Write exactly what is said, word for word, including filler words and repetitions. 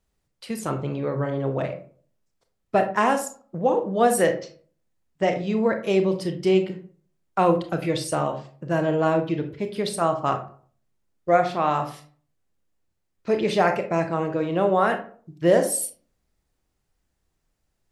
to something, you were running away. But as what was it that you were able to dig out of yourself that allowed you to pick yourself up, brush off, put your jacket back on and go, you know what? This